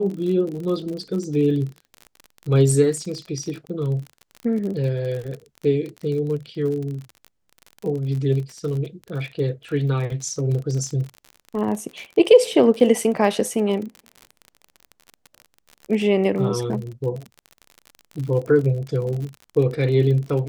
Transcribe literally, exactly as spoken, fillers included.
ouvi algumas músicas dele, mas essa em específico não. Uhum. É, tem, tem uma que eu ouvi dele que, se eu não me... acho que é Three Nights, alguma coisa assim. Ah, sim. E que estilo que ele se encaixa, assim, é o gênero Ah, musical? bom, boa pergunta. Eu colocaria ele tal-